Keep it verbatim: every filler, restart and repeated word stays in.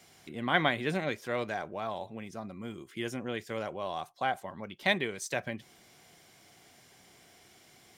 in my mind, he doesn't really throw that well when he's on the move. He doesn't really throw that well off platform. What he can do is step into